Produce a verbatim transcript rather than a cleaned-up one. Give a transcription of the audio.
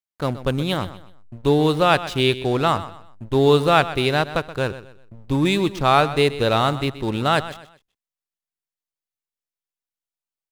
कंपनियां दो ज्हार छे कोला दो ज्हार तेरां तक्कर दूई उछाल दे दरान दी तुलना च